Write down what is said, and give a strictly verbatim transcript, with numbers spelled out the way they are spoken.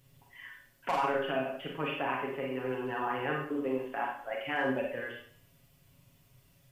fodder to, to push back and say, no, no, no, I am moving as fast as I can, but there's